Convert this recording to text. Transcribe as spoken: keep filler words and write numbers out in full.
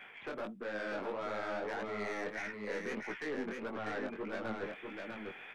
سبب هو يعني يعني بين قوسين مثل ما يقول لنا